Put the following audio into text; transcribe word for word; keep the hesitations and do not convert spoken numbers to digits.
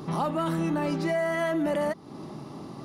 أباخي نيجمر